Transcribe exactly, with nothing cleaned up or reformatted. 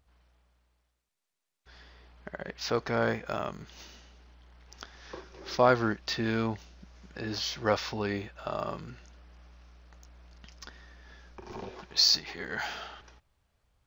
Alright, foci, um, five root two is roughly, um, let me see here.